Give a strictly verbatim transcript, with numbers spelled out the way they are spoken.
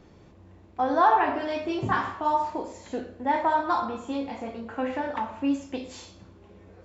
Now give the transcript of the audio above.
a law regulating such falsehoods should therefore not be seen as an incursion of free speech